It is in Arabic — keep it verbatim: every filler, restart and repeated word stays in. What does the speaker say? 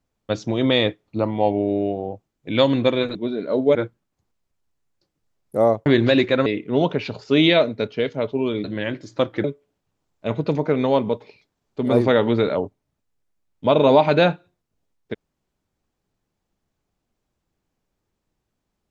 ما اسمه ايه مات لما ابو اللي هو من ضمن الجزء الاول. اه. الملك انا ان هو كشخصيه انت شايفها طول من عيله ستارك كده. انا كنت مفكر ان هو البطل ثم ايوه. بتفرج على الجزء الاول مره واحده.